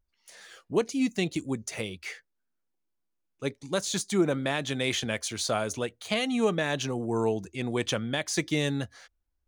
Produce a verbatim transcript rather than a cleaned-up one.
What do you think it would take? Like, let's just do an imagination exercise. Like, can you imagine a world in which a Mexican